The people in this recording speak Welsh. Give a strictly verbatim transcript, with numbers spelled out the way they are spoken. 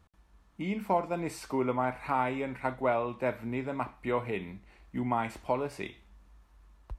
Un ffordd annisgwyl y mae rhai yn rhagweld defnydd y mapio hyn yw maes polisi.